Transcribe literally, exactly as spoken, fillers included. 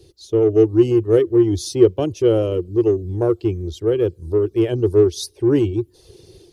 So we'll read right where you see a bunch of little markings right at ver- the end of verse three.